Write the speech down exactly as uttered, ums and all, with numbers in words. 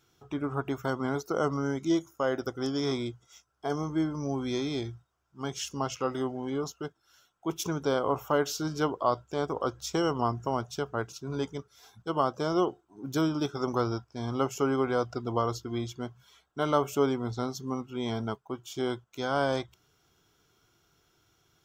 Thirty two thirty five minutes. तो M M A की एक फ़ाइट तकरीर दिखेगी। एम एम ए मूवी है ये, मिक्स्ड मार्शल आर्ट की मूवी है, उस पर कुछ नहीं बताया। और फाइट सीन जब आते हैं तो अच्छे, मैं मानता हूँ अच्छे फाइट सीन, लेकिन जब आते हैं तो जल्दी जल्दी ख़त्म कर देते हैं। लव स्टोरी को ले आते हैं दोबारा से बीच में, ना लव स्टोरी में सेंस बन रही है ना कुछ, क्या है